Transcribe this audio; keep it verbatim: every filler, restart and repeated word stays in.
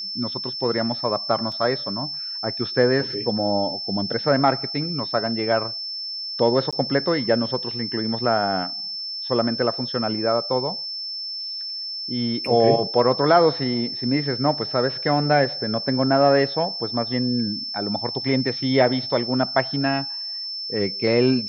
nosotros podríamos adaptarnos a eso, ¿no? A que ustedes, okay. como, como empresa de marketing, nos hagan llegar todo eso completo y ya nosotros le incluimos la, solamente la funcionalidad a todo. Y, okay. O por otro lado, si, si me dices, no, pues ¿sabes qué onda? Este, no tengo nada de eso, pues más bien a lo mejor tu cliente sí ha visto alguna página eh, que él